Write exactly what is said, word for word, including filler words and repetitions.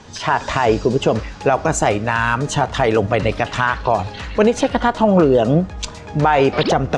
ชาไทยคุณผู้ชมเราก็ใส่น้ำชาไทยลงไปในกระทะก่อนวันนี้ใช้กระทะทองเหลืองใบประจำตระ